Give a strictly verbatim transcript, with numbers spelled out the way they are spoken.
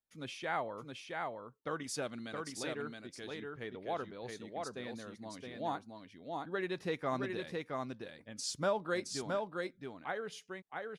from the shower, from the shower, thirty-seven minutes thirty-seven later, minutes because later, you pay the water bill, so you can stay in there as long as you want, as long as you want. You're ready to take on the day, ready to take on the day, and smell great, doing smell great doing it. Irish Spring, Irish